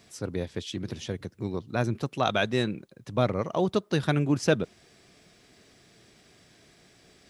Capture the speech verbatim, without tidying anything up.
تصير بها في شيء مثل شركة جوجل، لازم تطلع بعدين تبرر أو تعطي خلينا نقول سبب.